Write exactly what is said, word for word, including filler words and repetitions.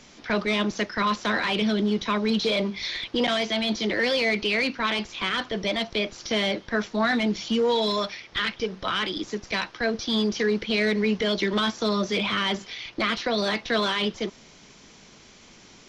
programs across our Idaho and Utah region. You know, as I mentioned earlier, dairy products have the benefits to perform and fuel active bodies. It's got protein to repair and rebuild your muscles. It has natural electrolytes and